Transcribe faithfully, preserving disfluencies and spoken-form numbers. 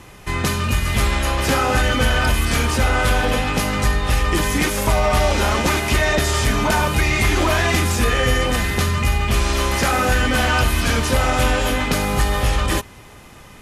Time after time, if you fall, I will catch you, I'll be waiting. Time after time.